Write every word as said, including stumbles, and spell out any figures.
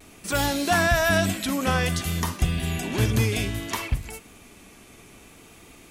Stranded tonight with me.